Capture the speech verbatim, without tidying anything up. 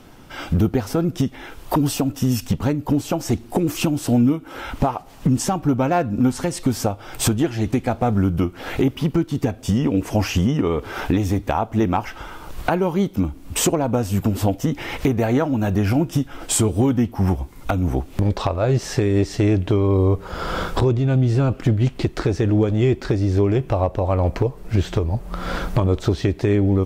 de personnes qui conscientisent, qui prennent conscience et confiance en eux par une simple balade, ne serait-ce que ça, se dire j'ai été capable d'eux. Et puis petit à petit, on franchit euh, les étapes, les marches, à leur rythme, sur la base du consenti, et derrière on a des gens qui se redécouvrent à nouveau. Mon travail, c'est essayer de redynamiser un public qui est très éloigné et très isolé par rapport à l'emploi, justement, dans notre société où le